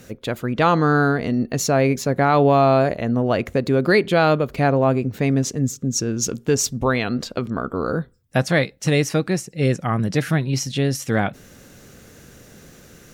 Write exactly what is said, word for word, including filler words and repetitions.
like Jeffrey Dahmer and Issei Sagawa and the like that do a great job of cataloging famous instances of this brand of murderer. That's right. Today's focus is on the different usages throughout.